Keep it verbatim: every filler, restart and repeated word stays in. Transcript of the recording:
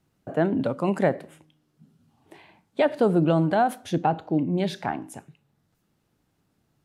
Zatem do konkretów. Jak to wygląda w przypadku mieszkańca?